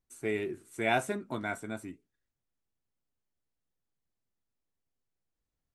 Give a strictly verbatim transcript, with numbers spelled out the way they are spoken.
¿Se, se hacen o nacen así?